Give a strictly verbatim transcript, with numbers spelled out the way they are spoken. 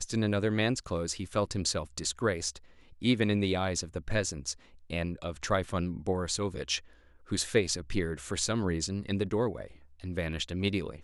in another man's clothes, he felt himself disgraced, even in the eyes of the peasants and of Trifon Borisovich, whose face appeared for some reason in the doorway and vanished immediately.